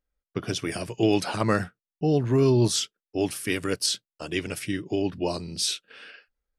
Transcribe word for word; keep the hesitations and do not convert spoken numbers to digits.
because we have old hammer, old rules, old favourites, and even a few old ones.